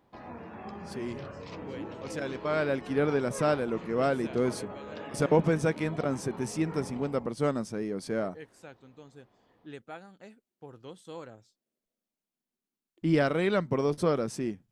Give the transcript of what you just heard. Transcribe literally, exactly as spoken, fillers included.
Sí. Bueno. O sea, le paga el alquiler de la sala, lo que vale. Exacto. Y todo eso. O sea, vos pensás que entran setecientas cincuenta personas ahí, o sea... Exacto, entonces, le pagan es por dos horas. Y arreglan por dos horas, sí.